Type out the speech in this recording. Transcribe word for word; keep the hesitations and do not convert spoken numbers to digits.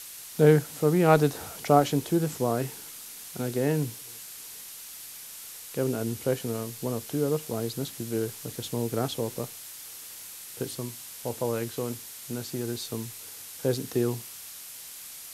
Now for a wee added attraction to the fly, and again giving it an impression of one or two other flies, and this could be like a small grasshopper, put some hopper legs on, and this here is some pheasant tail